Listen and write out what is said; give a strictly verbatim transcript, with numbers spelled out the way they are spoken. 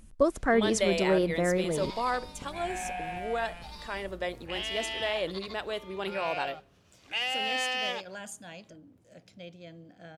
Both parties Monday were delayed very late. So Barb, tell us what kind of event you went to yesterday and who you met with. We want to hear all about it. So yesterday, last night, a Canadian uh,